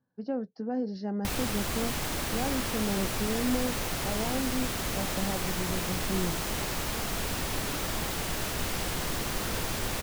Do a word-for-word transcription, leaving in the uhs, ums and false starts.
buryo butubahirije amategeko, babikomerekeyemo abandi bakahaburira ubuzima.